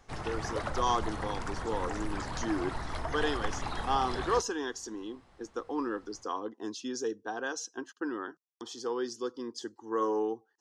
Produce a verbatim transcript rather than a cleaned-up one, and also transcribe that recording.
there's a dog involved as well. His name is Jude. But anyways, um, the girl sitting next to me is the owner of this dog, and she is a badass entrepreneur. She's always looking to grow